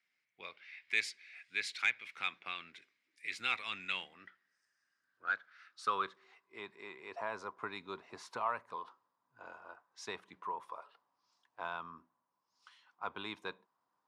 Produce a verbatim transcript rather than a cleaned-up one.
Well, this this type of compound is not unknown, right? So it it it has a pretty good historical uh, safety profile. Um, I believe that